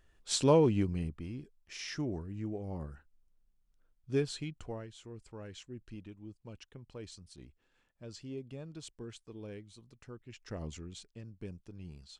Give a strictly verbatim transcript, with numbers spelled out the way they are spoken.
Slow you may be, sure you are. This he twice or thrice repeated with much complacency, as he again dispersed the legs of the Turkish trousers and bent the knees.